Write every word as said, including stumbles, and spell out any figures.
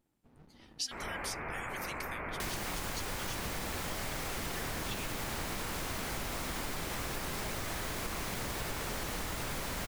Sometimes I overthink things, which makes me so much more.